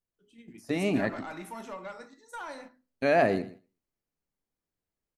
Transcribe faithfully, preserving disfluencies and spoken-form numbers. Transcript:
Eu tive. Assim, Sim, é que- ali foi uma jogada de design. é,